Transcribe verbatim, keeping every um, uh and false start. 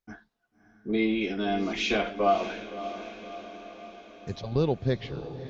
me, and then my chef Bob. It's a little picture.